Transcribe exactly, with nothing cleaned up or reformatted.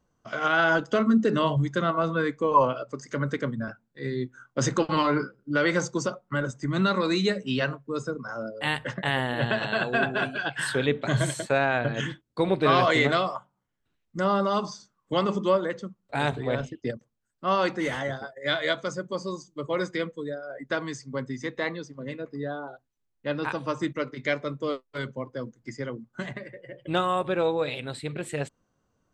Ah, actualmente no, ahorita nada más me dedico a, prácticamente a caminar. Eh, así como la vieja excusa, me lastimé una rodilla y ya no puedo hacer nada. Ah, ah, uy, suele pasar. ¿Cómo te la No, oye, lastimaste? no, no, no, pues, jugando fútbol, de hecho, Ah, este, ya bueno. hace tiempo. No, ahorita ya, ya, ya, ya pasé por esos mejores tiempos, ya, ahorita a mis cincuenta y siete años, imagínate, ya, ya no es tan Ah, fácil practicar tanto deporte, aunque quisiera uno. no, pero bueno, siempre se hace.